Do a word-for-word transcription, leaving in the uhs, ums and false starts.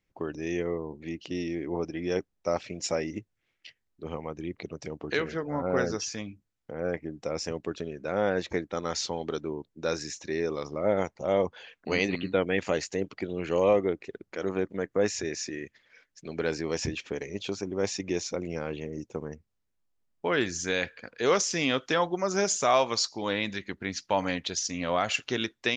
Acordei, eu vi que o Rodrigo ia tá afim de sair do Real Madrid, porque não tem Eu vi alguma coisa oportunidade. assim. É, que ele tá sem oportunidade, que ele tá na sombra do, das estrelas lá, tal. O Endrick Uhum. também faz tempo que não joga. que- Quero ver como é que vai ser, se, se no Brasil vai ser diferente ou se ele vai seguir essa linhagem aí também. Pois é, cara. Eu assim, eu tenho algumas ressalvas com o Endrick, principalmente assim. Eu acho que ele tem